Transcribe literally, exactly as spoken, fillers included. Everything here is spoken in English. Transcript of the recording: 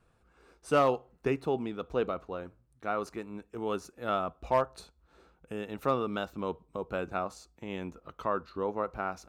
So they told me the play-by-play. Guy was getting it was uh, parked in front of the meth moped house, and a car drove right past